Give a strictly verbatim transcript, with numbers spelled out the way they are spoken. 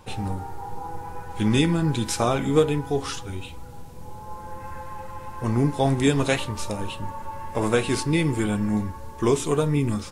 Kino. Wir nehmen die Zahl über den Bruchstrich. Und nun brauchen wir ein Rechenzeichen. Aber welches nehmen wir denn nun? Plus oder Minus?